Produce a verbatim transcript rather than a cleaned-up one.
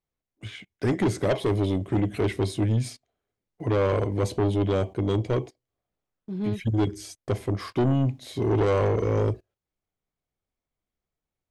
Ich denke, es gab einfach so 'n Königreich, was so hieß oder was man so da genannt hat. Wie Mhm. viel jetzt davon stimmt oder, äh